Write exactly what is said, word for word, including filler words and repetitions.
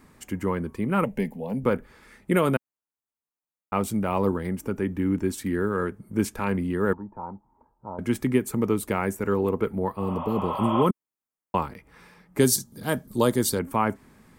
to join the team. Not a big one, but, you know, in that one thousand dollars range that they do this year or this time of year every time, uh, just to get some of those guys that are a little bit more on the bubble. And you wonder why. Because, like I said, five